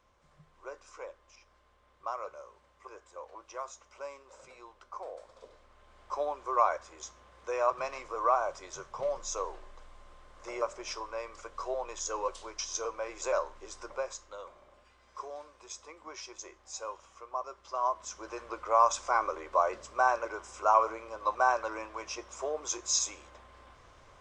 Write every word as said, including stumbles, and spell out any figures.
Red French, Marano, Plata, or just plain field corn. Corn varieties. There are many varieties of corn sold. The official name for corn is Zoa, which Zomazel is the best known. Corn distinguishes itself from other plants within the grass family by its manner of flowering and the manner in which it forms its seed.